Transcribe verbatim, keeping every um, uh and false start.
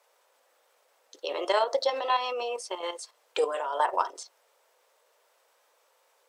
Even though the Gemini in me says, do it all at once.